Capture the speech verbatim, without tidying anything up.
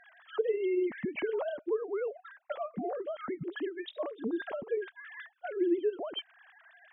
Could you elaborate, Will, about more of the frequency of response in this context? I really just want